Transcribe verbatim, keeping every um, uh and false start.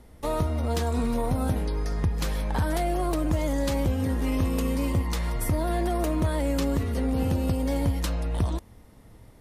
amor, ai urmele iubirii, să nu mai uit de mine.